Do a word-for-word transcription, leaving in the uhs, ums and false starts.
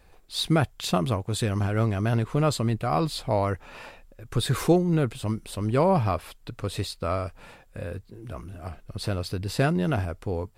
smärtsam sak att se de här unga människorna som inte alls har positioner som, som jag har haft på sista, eh, de, de senaste decennierna här på